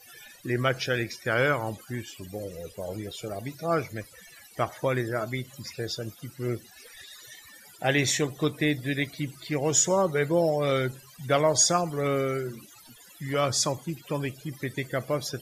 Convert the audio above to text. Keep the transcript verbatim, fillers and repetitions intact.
les matchs à l'extérieur. En plus, bon, on va pas revenir sur l'arbitrage, mais parfois les arbitres qui se laissent un petit peu aller sur le côté de l'équipe qui reçoit. Mais bon, euh, dans l'ensemble, euh, tu as senti que ton équipe était capable cette